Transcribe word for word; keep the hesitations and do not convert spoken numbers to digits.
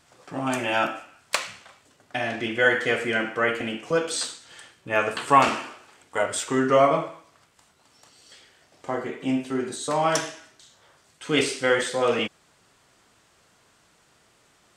drying out, and be very careful you don't break any clips. Now the front, grab a screwdriver, poke it in through the side, twist very slowly.